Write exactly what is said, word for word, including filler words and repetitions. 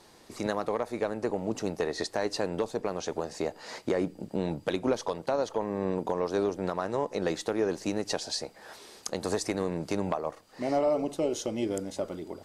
cinematográficamente con mucho interés. Está hecha en doce planos secuencia y hay mm, películas contadas con, con los dedos de una mano en la historia del cine hechas así. Entonces tiene un, tiene un valor. Me han hablado mucho del sonido en esa película.